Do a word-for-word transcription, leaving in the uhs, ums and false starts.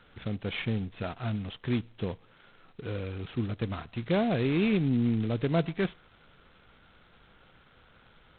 di fantascienza hanno scritto eh, sulla tematica, e mh, la tematica